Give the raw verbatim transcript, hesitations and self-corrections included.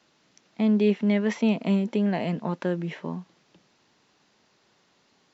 and they've never seen anything like an otter before